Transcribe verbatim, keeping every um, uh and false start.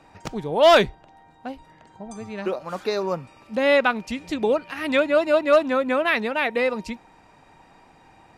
Ui dồi ôi. Ấy, có một cái gì này? Tượng mà nó kêu luôn. D bằng chín trừ bốn. À nhớ nhớ nhớ nhớ nhớ nhớ này, nhớ này, D bằng chín.